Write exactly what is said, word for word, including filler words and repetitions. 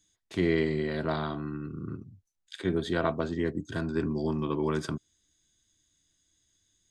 che è la, mh, credo sia la basilica più grande del mondo, dopo quella di San